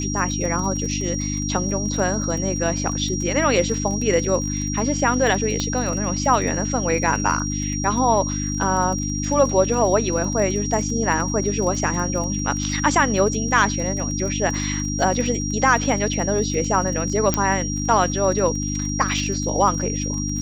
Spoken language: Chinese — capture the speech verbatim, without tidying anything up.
就是大学，然后就是城中村和那个小世界那种也是封闭的，就还是相对来说也是更有那种校园的氛围感吧。然后呃出了国之后，我以为会就是在新西兰会就是我想象中什么啊像牛津大学那种，就是呃就是一大片就全都是学校那种，结果发现到了之后就大失所望，可以说。